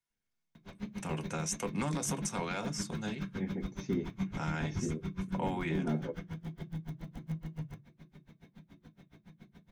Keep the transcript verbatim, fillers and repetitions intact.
Tortas, tor- no, las tortas ahogadas son de ahí. Efecto, sí, Nice. sí, Oh, yeah. una torta.